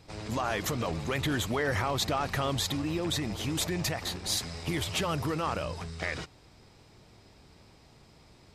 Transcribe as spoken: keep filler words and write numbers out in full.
Live from the Renters Warehouse dot com studios in Houston, Texas, here's John Granado and